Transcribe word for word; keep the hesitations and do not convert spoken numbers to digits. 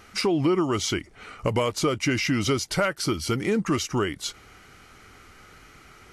financial literacy about such issues as taxes and interest rates.